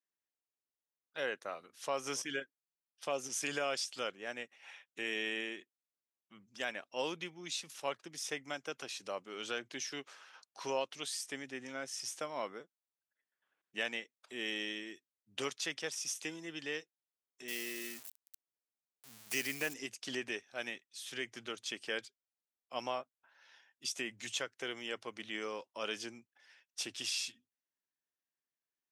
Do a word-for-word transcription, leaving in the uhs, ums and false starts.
Evet abi. Fazlasıyla fazlasıyla açtılar. Yani eee, yani Audi bu işi farklı bir segmente taşıdı abi. Özellikle şu Quattro sistemi denilen sistem abi. Yani eee dört çeker sistemini bile eee, derinden etkiledi. Hani sürekli dört çeker ama işte güç aktarımı yapabiliyor. Aracın çekiş